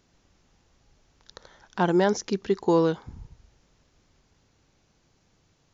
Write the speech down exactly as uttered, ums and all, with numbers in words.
армянские приколы